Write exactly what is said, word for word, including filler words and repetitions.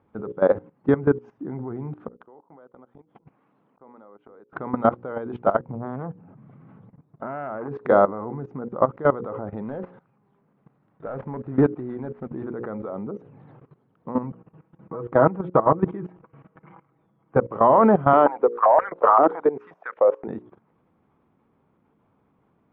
dabei. Die haben es jetzt irgendwo hin verkrochen, weiter nach hinten. Kommen aber schon. Jetzt kommen nach der Reihe die starken Hähne. Ah, alles klar. Warum ist mir jetzt auch klar, weil da auch eine Henne ist. Das motiviert die Hähne jetzt natürlich wieder ganz anders. Und was ganz erstaunlich ist, der braune Hahn in der braunen Brache, den siehst du ja fast nicht.